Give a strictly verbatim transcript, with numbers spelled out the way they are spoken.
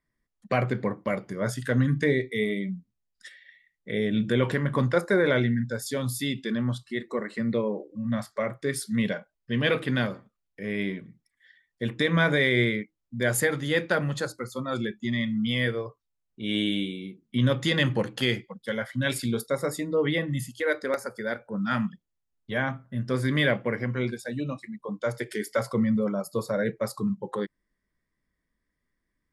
parte por parte. Básicamente, eh, el- de lo que me contaste de la alimentación, sí, tenemos que ir corrigiendo unas partes. Mira, primero que nada, eh, el tema de, de hacer dieta, muchas personas le tienen miedo y, y no tienen por qué, porque a la final, si lo estás haciendo bien, ni siquiera te vas a quedar con hambre, ¿ya? Entonces, mira, por ejemplo, el desayuno que me contaste que estás comiendo las dos arepas con un poco de